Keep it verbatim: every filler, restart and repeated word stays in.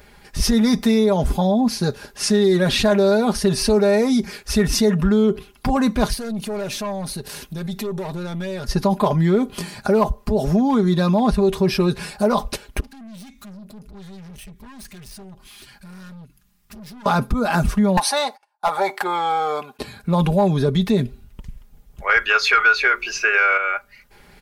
C'est l'été en France, c'est la chaleur, c'est le soleil, c'est le ciel bleu. Pour les personnes qui ont la chance d'habiter au bord de la mer, c'est encore mieux. Alors pour vous, évidemment, c'est autre chose. Alors, toutes les musiques que vous composez, je suppose qu'elles sont euh, toujours un peu influencées avec euh, l'endroit où vous habitez. Oui, bien sûr, bien sûr. Et puis c'est... Euh...